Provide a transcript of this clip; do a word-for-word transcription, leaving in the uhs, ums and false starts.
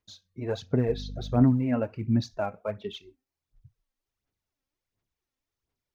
i després es van unir a l'equip més tard, vaig llegir.